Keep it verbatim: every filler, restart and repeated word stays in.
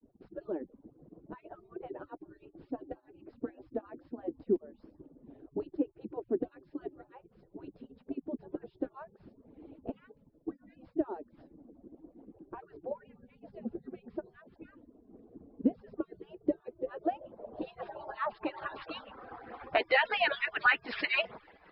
Miller. I own and operate Sundog Express dog sled tours. We take people for dog sled rides, we teach people to mush dogs, and we raise dogs. I was born and raised in Fairbanks, Alaska. This is my lead dog, Dudley. He is an Alaskan Husky. And Dudley and I would like to say,